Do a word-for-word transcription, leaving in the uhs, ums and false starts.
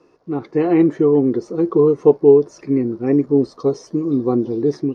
Nach der Einführung des Alkoholverbots gingen Reinigungskosten und Vandalismus